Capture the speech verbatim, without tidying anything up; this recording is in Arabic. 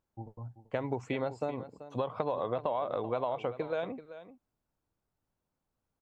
كام بوفيه مثلا؟ فطار غدا غدا وع- وغدا وعشاء كده يعني.